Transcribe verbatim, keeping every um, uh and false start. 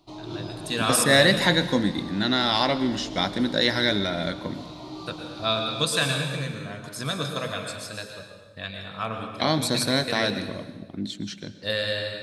كتير بس عربي يا ريت حاجه يعني. كوميدي، ان انا عربي مش بعتمد اي حاجه الا كوميدي. طب آه بص يعني ممكن، يعني كنت زمان بتفرج على مسلسلات بقى يعني عربي اه، ككوميدي، ممكن مسلسلات عادي بقى، تعمل ما عنديش مشكله. آه